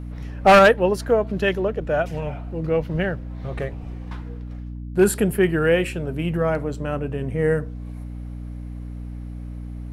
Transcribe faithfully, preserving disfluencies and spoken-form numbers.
All right, well, let's go up and take a look at that, and we'll, we'll go from here. Okay. This configuration, the V drive was mounted in here.